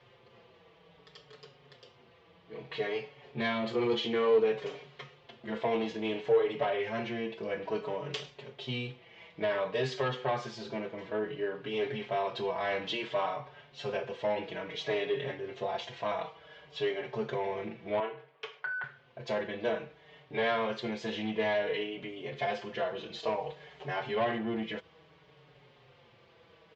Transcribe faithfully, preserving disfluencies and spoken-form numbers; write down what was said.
Okay, now it's going to let you know that the, your phone needs to be in four eighty by eight hundred. Go ahead and click on key. Now this first process is going to convert your B M P file to an I M G file so that the phone can understand it and then flash the file. So you're going to click on one. That's already been done. Now it's going to say you need to have A D B and fastboot drivers installed. Now if you've already rooted your